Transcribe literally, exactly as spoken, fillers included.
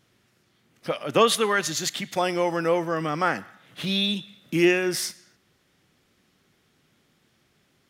So those are the words that just keep playing over and over in my mind. He is